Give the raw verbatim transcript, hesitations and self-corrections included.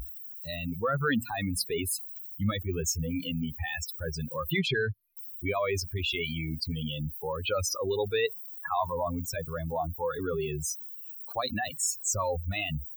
And wherever in time and space you might be listening in the past, present, or future, we always appreciate you tuning in for just a little bit, however long we decide to ramble on for. It really is quite nice. So, man,